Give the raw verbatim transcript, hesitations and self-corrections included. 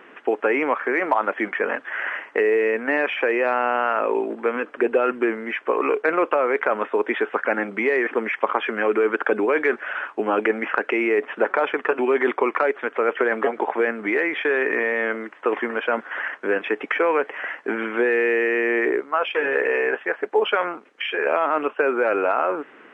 ספורטאים אחרים בענפים שלהם. נש היה, הוא באמת גדל במשפחה, אין לו את הרקע המסורתי של שחקן אן בי איי, יש לו משפחה שמאוד אוהבת כדורגל, הוא מארגן משחקי צדקה של כדורגל כל קיץ, מצרף אליהם גם כוכבי אן בי איי שמצטרפים לשם ואנשי תקשורת, ומה שלפי הסיפור שם שהנושא הזה עליו